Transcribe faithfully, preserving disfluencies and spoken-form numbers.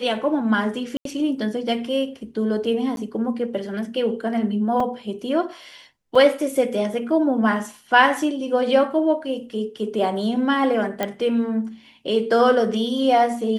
sería como más difícil, entonces ya que, que tú lo tienes así como que personas que buscan el mismo objetivo, pues te- se te hace como más fácil, digo yo, como que, que, que te anima a levantarte mm, eh, todos los días,